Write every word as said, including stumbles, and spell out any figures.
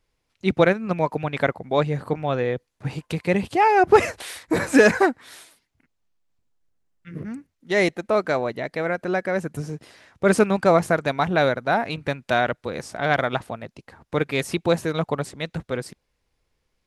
Y por ende no me voy a comunicar con vos y es como de, pues, ¿y ¿qué querés que haga? Pues, o sea, ujú, y ahí te toca, vos, ya quebrate la cabeza. Entonces, por eso nunca va a estar de más, la verdad, intentar, pues, agarrar la fonética. Porque sí puedes tener los conocimientos, pero sí.